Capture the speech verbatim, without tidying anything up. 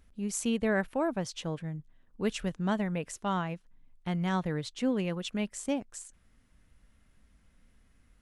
You see, there are four of us children, which with mother makes five, and now there is Julia, which makes six.